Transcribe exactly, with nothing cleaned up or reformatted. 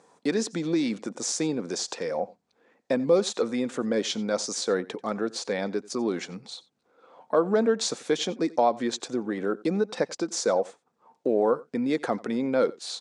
It is believed that the scene of this tale, and most of the information necessary to understand its allusions, are rendered sufficiently obvious to the reader in the text itself or in the accompanying notes.